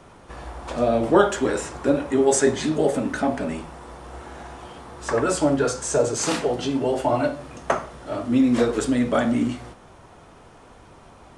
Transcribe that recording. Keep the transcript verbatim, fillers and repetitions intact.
uh, worked with, then it will say G. Wolfe and Company. So this one just says a simple G. Wolfe on it, uh, meaning that it was made by me.